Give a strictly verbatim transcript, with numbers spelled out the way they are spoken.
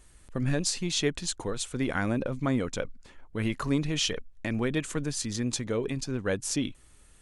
From hence he shaped his course for the island of Mayotta, where he cleaned his ship, and waited for the season to go into the Red Sea.